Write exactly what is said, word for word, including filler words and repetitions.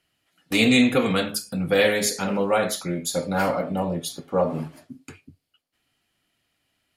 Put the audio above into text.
The Indian government and various animal rights groups have now acknowledged the problem.